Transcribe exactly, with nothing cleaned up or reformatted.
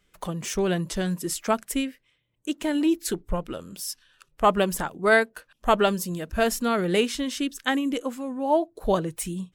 control and turns destructive, it can lead to problems. Problems at work, problems in your personal relationships, and in the overall quality